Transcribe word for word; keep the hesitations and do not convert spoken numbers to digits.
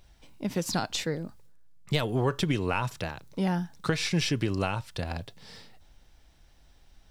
if it's not true. Yeah, we're to be laughed at. Yeah. Christians should be laughed at.